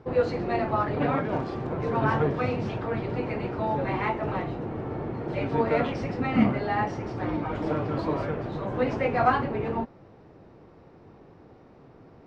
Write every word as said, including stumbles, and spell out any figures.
You're six men about a year. You don't have to play in secret. You think they call Manhattan Magic. They do every six men and the last six men. So please take advantage, but you don't.